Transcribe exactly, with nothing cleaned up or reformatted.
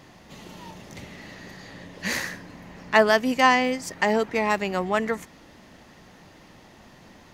I love you guys. I hope you're having a wonderful